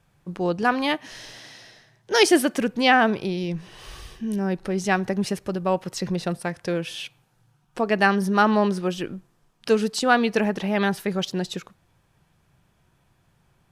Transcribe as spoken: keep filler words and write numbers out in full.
było dla mnie. No i się zatrudniłam i no i powiedziałam, tak mi się spodobało po trzech miesiącach, to już pogadałam z mamą, złoży... dorzuciła mi trochę, trochę ja miałam swoich oszczędności już